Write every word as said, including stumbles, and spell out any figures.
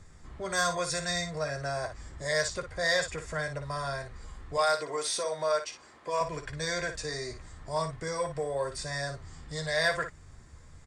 When I was in England, I asked a pastor friend of mine why there was so much public nudity on billboards and in advertising.